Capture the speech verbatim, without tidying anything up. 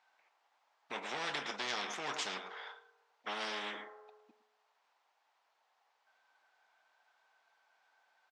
But before I get to the unfortunate, I